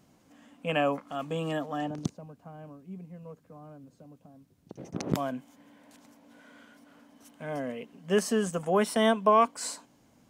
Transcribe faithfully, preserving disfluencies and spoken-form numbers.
You know, uh, being in Atlanta in the summertime, or even here in North Carolina in the summertime, fun. Alright, this is the voice amp box.